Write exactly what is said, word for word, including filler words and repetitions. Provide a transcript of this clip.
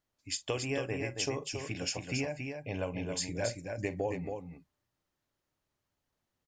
Historia, Derecho y Filosofía en la Universidad de Bonn.